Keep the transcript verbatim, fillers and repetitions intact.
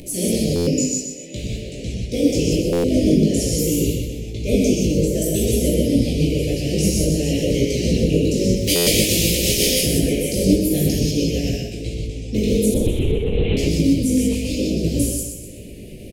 Zeitgeist. Dentico übernimmt das für Sie. Dentico ist das erste unabhängige Vergleichsportal für Detailprodukte mit Zahnheiltechniker. Mit unserem finden Sie